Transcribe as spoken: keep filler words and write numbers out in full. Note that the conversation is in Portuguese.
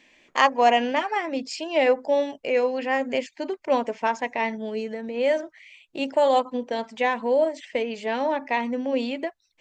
Agora, na marmitinha, eu, com, eu já deixo tudo pronto. Eu faço a carne moída mesmo e coloco um tanto de arroz, de feijão, a carne moída.